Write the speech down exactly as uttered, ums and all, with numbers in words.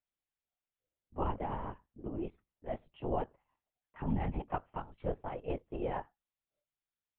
วาดาลุยส์และสจ๊วตทำงานให้กับฝั่งเชื้อสายเอเชีย